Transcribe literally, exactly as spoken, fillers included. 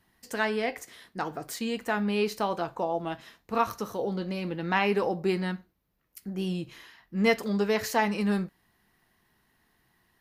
traject. Nou, wat zie ik daar meestal? Daar komen prachtige ondernemende meiden op binnen die net onderweg zijn in hun